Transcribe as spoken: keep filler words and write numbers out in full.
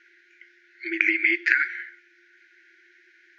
millimeter.